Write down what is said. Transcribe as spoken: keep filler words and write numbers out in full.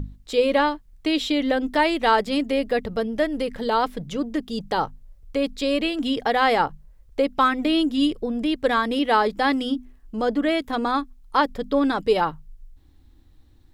चेरा ते श्रीलंकाई राजें दे गठबंधन दे खलाफ जुद्ध कीता ते चेरें गी हराया, ते पांड्यें गी उं'दी परानी राजधानी मदुरै थमां हत्थ धोना पेआ।